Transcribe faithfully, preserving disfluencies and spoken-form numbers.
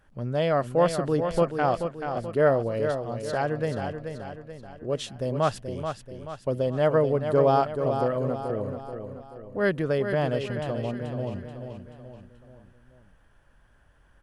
when they are forcibly put out of garaways on Saturday night, which they must be, for they never would go out of their own accord. Where do they vanish until Monday morning?